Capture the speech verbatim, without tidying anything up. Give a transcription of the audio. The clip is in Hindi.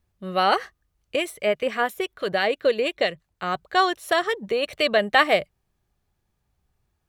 वाह, इस ऐतिहासिक खुदाई को लेकर आपका उत्साह देखते बनता है!